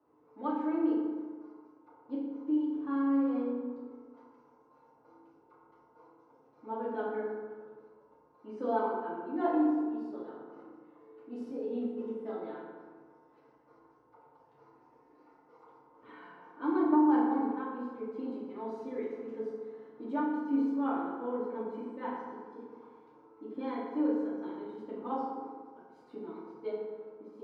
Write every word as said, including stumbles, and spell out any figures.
More training. Yippee-ki-yay. Love it, Doctor. You saw that one coming. You know, you, you saw that one coming. You see, he, he fell down. I'm gonna dump my phone. You can't be strategic and all serious because your jump is too slow and the boulders come too fast. You, you can't do it sometimes. It's just impossible. Like these two mountains. They're,